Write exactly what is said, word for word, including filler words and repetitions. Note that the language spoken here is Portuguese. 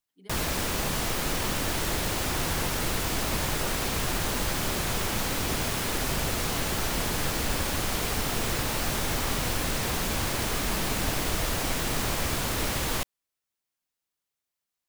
E depois...